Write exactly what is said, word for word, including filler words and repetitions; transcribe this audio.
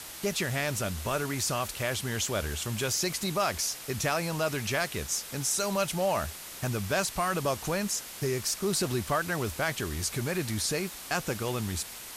Get your hands on buttery soft cashmere sweaters from just sixty bucks, Italian leather jackets, and so much more. And the best part about Quince, they exclusively partner with factories committed to safe, ethical, and responsible